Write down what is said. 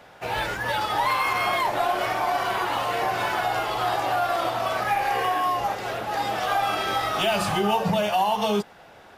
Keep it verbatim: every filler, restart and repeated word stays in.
Yes, we will play all those